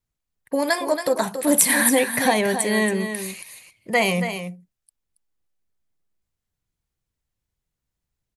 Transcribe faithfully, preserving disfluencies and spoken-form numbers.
보는 것도 나쁘지 않을까, 요즘. 네.